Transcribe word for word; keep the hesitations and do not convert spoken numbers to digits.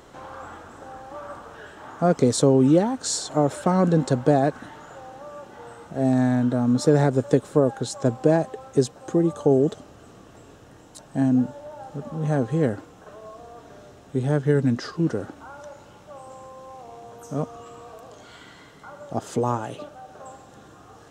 Okay, so yaks are found in Tibet, and um, say they have the thick fur because Tibet is pretty cold. And what do we have here? We have here an intruder. Oh, a fly.